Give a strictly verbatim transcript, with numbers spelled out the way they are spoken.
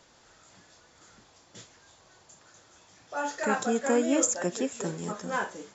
какие то есть каких то нету